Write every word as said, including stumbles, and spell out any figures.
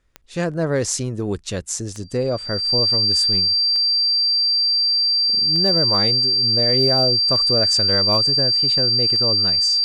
She had never seen the woodshed since the day of her fall from the swing. "Never mind, Mary, I'll talk to Alexander about it, and he shall make it all nice."